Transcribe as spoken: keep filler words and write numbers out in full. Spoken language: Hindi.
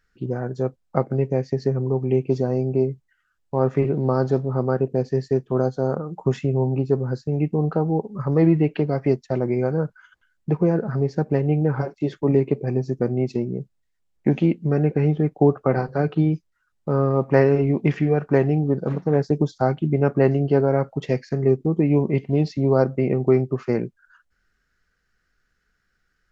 कि यार जब अपने पैसे से हम लोग लेके जाएंगे और फिर माँ जब हमारे पैसे से थोड़ा सा खुशी होंगी, जब हंसेंगी, तो उनका वो हमें भी देख के काफी अच्छा लगेगा ना। देखो यार, हमेशा प्लानिंग ना हर चीज को लेके पहले से करनी चाहिए। क्योंकि मैंने कहीं तो एक कोट पढ़ा था कि you if you are planning, मतलब ऐसे कुछ था कि बिना प्लानिंग के अगर आप कुछ एक्शन लेते हो तो you it means you are going to fail.